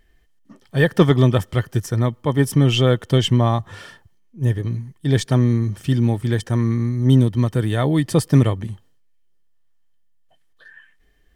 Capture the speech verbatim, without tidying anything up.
A jak to wygląda w praktyce? No powiedzmy, że ktoś ma, nie wiem, ileś tam filmów, ileś tam minut materiału i co z tym robi?